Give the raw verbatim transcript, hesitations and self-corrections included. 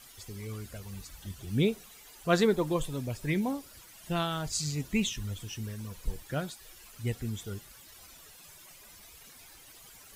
στη γεωργική αγωνιστική τιμή. Μαζί με τον Κώστα τον Παστρίμο θα συζητήσουμε στο σημερινό podcast για την ιστορική